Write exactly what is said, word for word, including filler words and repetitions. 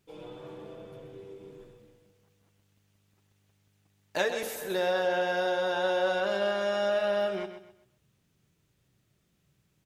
ألف لام